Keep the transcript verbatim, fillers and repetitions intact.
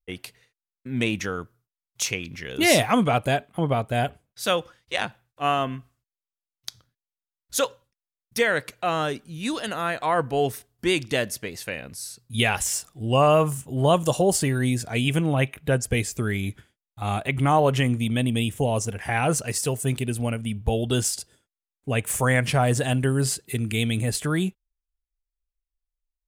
like major changes. Yeah, I'm about that. I'm about that. So yeah. Um. So, Derek, uh, you and I are both big Dead Space fans. Yes, love love the whole series. I even like Dead Space three. Uh, acknowledging the many many flaws that it has, I still think it is one of the boldest like franchise enders in gaming history.